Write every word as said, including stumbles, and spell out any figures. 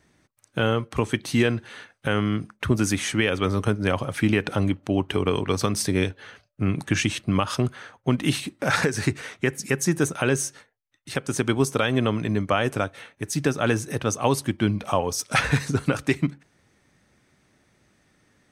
äh, profitieren, ähm, tun sie sich schwer. Also sonst könnten sie auch Affiliate-Angebote oder, oder sonstige äh, Geschichten machen. Und ich, also jetzt, jetzt sieht das alles, ich habe das ja bewusst reingenommen in den Beitrag, jetzt sieht das alles etwas ausgedünnt aus. Also nachdem